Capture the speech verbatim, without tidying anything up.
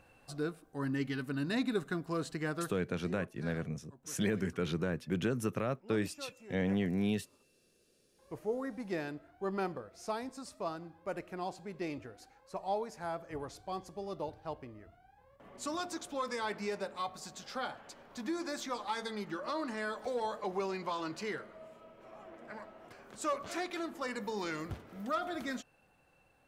Стоит ожидать, и, наверное, следует ожидать. Бюджет затрат, то есть э, не, не... Before we begin, remember, science is fun, but it can also be dangerous. So always have a responsible adult helping you. So let's explore the idea that opposites attract. To do this, you'll either need your own hair or a willing volunteer. So take an inflated balloon, rub it against